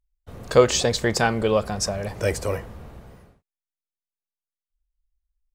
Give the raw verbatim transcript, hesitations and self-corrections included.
Coach, thanks for your time. Good luck on Saturday. Thanks, Tony.